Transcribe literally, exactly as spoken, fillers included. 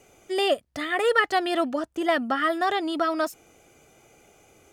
ले टाढैबाट मेरो बत्तीलाई बाल्न र निभाउन